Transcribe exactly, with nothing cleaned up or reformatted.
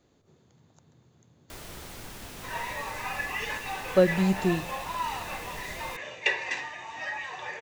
побитый